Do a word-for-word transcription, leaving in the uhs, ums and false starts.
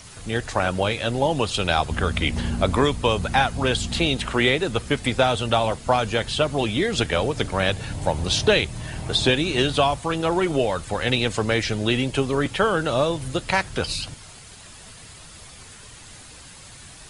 near Tramway and Lomas in Albuquerque. A group of at-risk teens created the fifty thousand dollar project several years ago with a grant from the state. The city is offering a reward for any information leading to the return of the cactus.